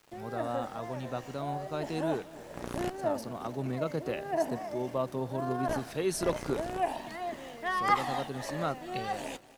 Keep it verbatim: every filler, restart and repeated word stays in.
小田は顎に爆弾を抱えている。さあその顎めがけてステップオーバートーホールドウィズフェイスロック、それがかかっています。今、えー